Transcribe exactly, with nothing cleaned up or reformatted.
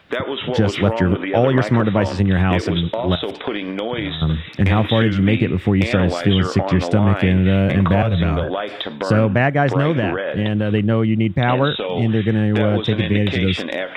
That was what just was left your all your smart devices in your house and also left. Putting noise. Um, and how far did you make it before you started feeling sick to your stomach and uh, and, and bad about it? So bad guys know that, red. and uh, they know you need power, and, so and they're going to uh, take advantage of those